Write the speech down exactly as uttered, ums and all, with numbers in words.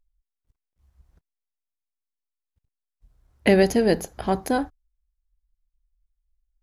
Evet, evet. Hatta